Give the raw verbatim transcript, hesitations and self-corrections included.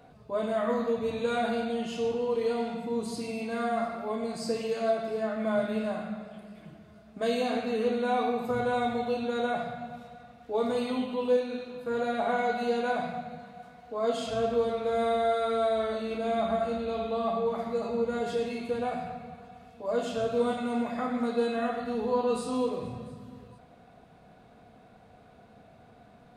ونعوذ بالله من شرور أنفسنا ومن سيئات أعمالنا من يهده الله فلا مضل له ومن يضلل فلا هادي له وأشهد أن لا إله إلا الله وحده لا شريك له وأشهد أن محمدًا عبده ورسوله